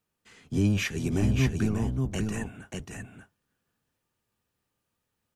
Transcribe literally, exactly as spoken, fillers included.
Jejíž jméno bylo Eden. Eden.